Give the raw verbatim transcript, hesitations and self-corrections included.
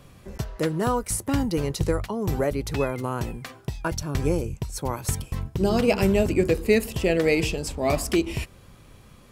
They're now expanding into their own ready-to-wear line, Atelier Swarovski. Nadia, I know that you're the fifth generation Swarovski.